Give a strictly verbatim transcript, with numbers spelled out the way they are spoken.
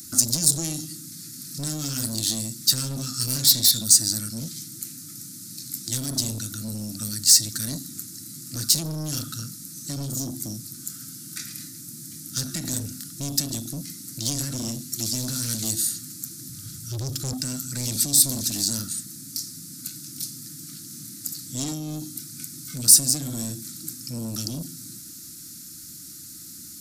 zigizwe n'abarangije cyangwa abasheshe amasezerano yabagengaga mu mwuga wa gisirikare bakiri mu myaka y'amavuko ateganywa n'itegeko ryihariye rigenga R D F abo twita Reinforcement Reserve. Iyo basezerewe mu ngabo